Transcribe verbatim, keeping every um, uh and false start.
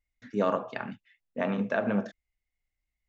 اختيارك يعني. يعني أنت قبل ما